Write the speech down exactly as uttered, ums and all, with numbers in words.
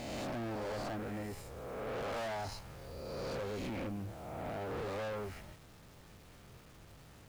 what's underneath, uh, so that you can uh, reserve